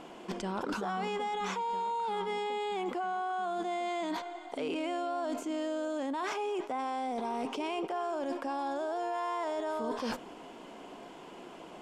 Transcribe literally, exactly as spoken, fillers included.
dot com. Sorry that I haven't called in a year or two, and I hate that I can't go to Colorado.